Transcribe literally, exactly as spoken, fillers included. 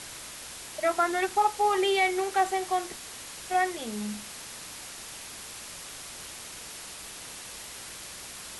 Pero cuando él fue a Puli, él nunca se encontró al niño.